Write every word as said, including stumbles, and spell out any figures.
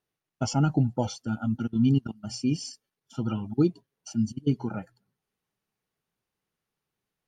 Façana composta amb predomini del massís sobre el buit, senzilla i correcta.